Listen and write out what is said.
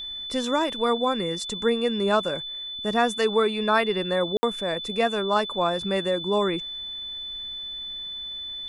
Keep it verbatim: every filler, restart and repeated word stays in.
'Tis right where one is to bring in the other, that as they were united in their warfare, together likewise may their glory